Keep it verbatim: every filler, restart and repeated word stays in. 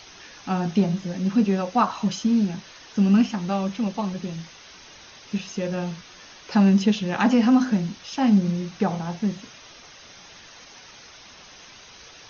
呃点子，你会觉得哇好新颖啊，怎么能想到这么棒的点子？就是觉得他们确实，而且他们很善于表达自己。